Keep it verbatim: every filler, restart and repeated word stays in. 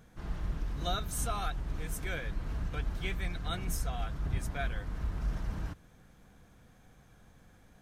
Love sought is good, but given unsought is better.